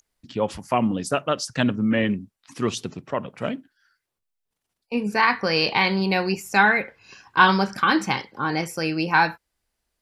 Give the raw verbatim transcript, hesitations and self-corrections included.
secure for families. That that's the kind of the main thrust of the product, right? Exactly. And, you know, we start um, with content. Honestly, we have